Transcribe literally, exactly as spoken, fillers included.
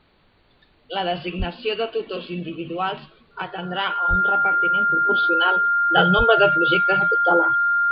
La designació de tutors individuals atendrà a un repartiment proporcional del nombre de projectes a tutelar.